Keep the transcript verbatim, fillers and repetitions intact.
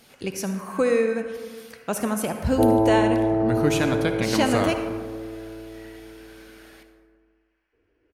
liksom sju, vad ska man säga, punkter. Men sju kännetecken kan man säga.